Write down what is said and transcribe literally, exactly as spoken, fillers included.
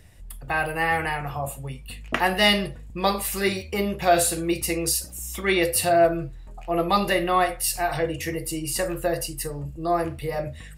about an hour, an hour and a half a week. And then monthly in-person meetings, three a term, on a Monday night at Holy Trinity, seven thirty till nine p m,